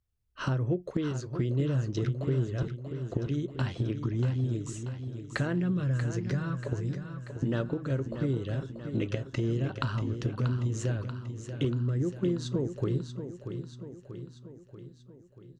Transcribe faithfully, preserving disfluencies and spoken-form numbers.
hariho okwezi kwine erangi erikwera kuri ahaiguru y'amaizi kandi amaranzi gaako nago garikwera nigateera aha mutwe gw'amaizi ago. Enyuma y'okwezi okwe